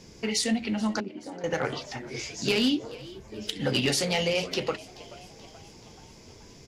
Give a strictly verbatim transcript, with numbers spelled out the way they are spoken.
agresiones que no son calificadas de terroristas. Y ahí lo que yo señalé es que por